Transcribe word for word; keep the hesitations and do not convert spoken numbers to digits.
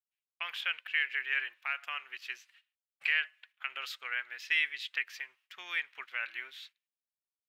function created here in Python, which is get underscore M A C, which takes in two input values.